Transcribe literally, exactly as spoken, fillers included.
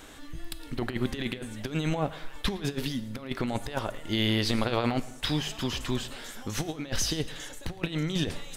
Donc écoutez les gars, donnez-moi tous vos avis dans les commentaires et j'aimerais vraiment tous, tous, tous vous remercier pour les mille